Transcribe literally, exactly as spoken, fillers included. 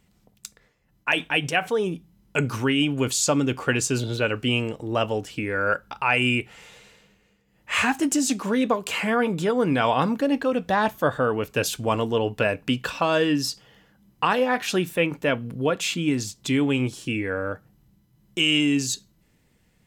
I, I definitely agree with some of the criticisms that are being leveled here. I have to disagree about Karen Gillan, though. I'm going to go to bat for her with this one a little bit, because I actually think that what she is doing here is